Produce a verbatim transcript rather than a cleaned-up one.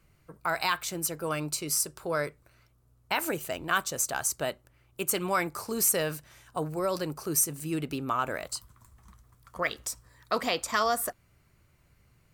our actions are going to support everything, not just us, but it's a more inclusive, a world-inclusive view to be moderate. Great. Okay, tell us